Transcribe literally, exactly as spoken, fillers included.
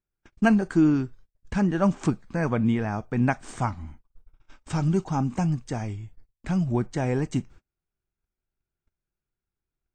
นั่นก็คือท่านจะต้องฝึกตั้งแต่วันนี้แล้วเป็นนักฟังฟังด้วยความตั้งใจทั้งหัวใจและจิต